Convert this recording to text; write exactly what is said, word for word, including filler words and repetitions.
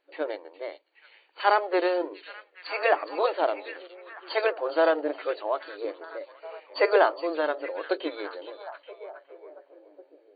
표현했는데 사람들은 책을 안 본 사람들, 책을 본 사람들은 그걸 정확히 이해했는데 책을 안 본 사람들은 어떻게 이해했냐면